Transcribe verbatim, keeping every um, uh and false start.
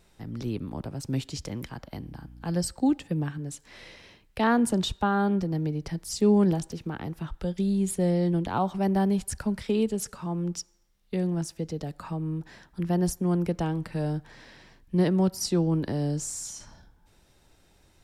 in meinem Leben oder was möchte ich denn gerade ändern? Alles gut, wir machen es ganz entspannt in der Meditation, lass dich mal einfach berieseln und auch wenn da nichts Konkretes kommt, irgendwas wird dir da kommen und wenn es nur ein Gedanke, eine Emotion ist,